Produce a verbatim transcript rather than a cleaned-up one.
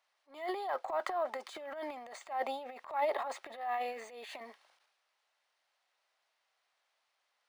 Nearly a quarter of the children in the study required hospitalization.